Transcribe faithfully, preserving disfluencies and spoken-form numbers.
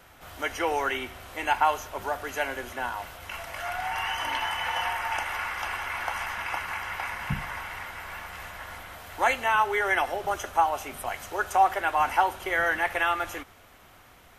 majority in the House of Representatives now. Right now, we are in a whole bunch of policy fights. We're talking about health care and economics and